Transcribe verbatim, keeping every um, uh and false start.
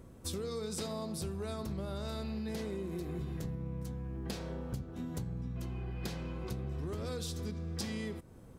Threw his arms around my knee, brushed the deep